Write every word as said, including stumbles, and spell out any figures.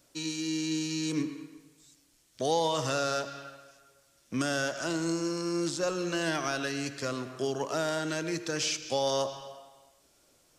طه ما أنزلنا عليك القرآن لتشقى